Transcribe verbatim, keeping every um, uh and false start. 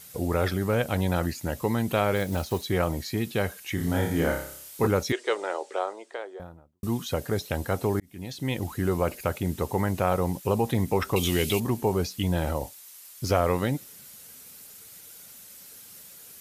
Úražlivé a nenávistné komentáre na sociálnych sieťach či v médiách. Podľa cirkevného právnika Jána Dudu sa kresťan katolík nesmie uchyľovať k takýmto komentárom, lebo tým poškodzuje dobrú povesť iného. Zároveň